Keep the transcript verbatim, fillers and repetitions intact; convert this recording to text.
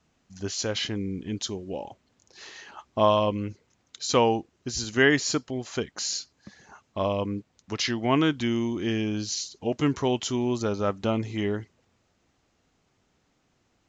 the session into a wall. Um, so this is a very simple fix. Um, what you want to do is open Pro Tools, as I've done here.